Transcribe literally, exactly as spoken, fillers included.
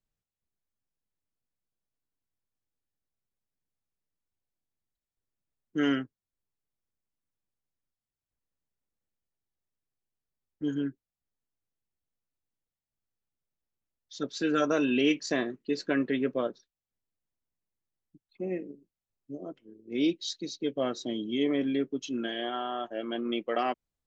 हुँ। हुँ, हुँ। सबसे ज़्यादा लेक्स हैं किस कंट्री के पास? ओके। यार लेक्स किसके पास हैं? ये मेरे लिए कुछ नया है, मैंने नहीं पढ़ा।